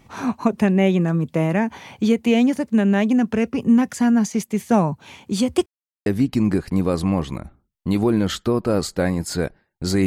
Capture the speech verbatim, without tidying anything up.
όταν έγινα μητέρα, γιατί ένιωθα την ανάγκη να πρέπει να ξανασυστηθώ. Γιατί... В викингах невозможно. Невольно что-то останется за